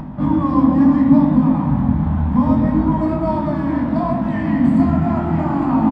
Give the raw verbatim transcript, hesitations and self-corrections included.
Con il numero nove, Tony Sanabria.